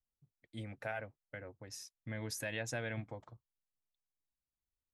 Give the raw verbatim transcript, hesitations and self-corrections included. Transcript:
y caro, pero pues me gustaría saber un poco.